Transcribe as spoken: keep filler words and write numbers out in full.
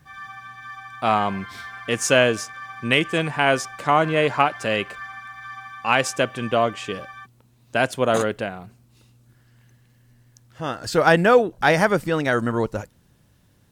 Um, it says, Nathan has Kanye hot take. I stepped in dog shit. That's what I wrote down. Huh. So I know, I have a feeling I remember what the